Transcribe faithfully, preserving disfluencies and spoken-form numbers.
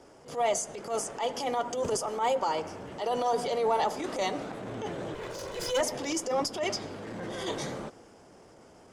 Impressed because I cannot do this on my bike. I don't know if any one of you can. If yes, please demonstrate.